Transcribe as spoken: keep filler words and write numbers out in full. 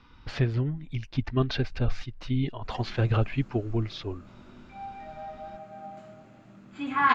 Saison, il quitte Manchester City en transfert gratuit pour Walsall.